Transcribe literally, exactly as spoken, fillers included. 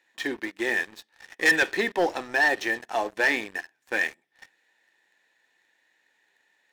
two begins, and the people imagine a vain thing.